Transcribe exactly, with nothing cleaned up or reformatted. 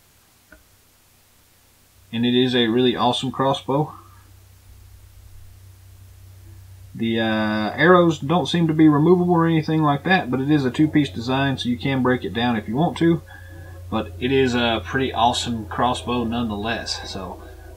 And it is a really awesome crossbow. The uh, arrows don't seem to be removable or anything like that, but it is a two-piece design, so you can break it down if you want to. But it is a pretty awesome crossbow nonetheless. So